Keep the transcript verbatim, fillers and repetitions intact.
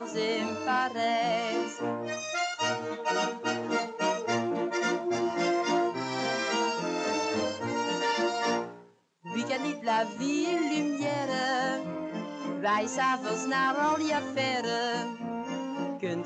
in Parijs. Weekend niet la vie lumière, wij s'avonds naar al die affaires.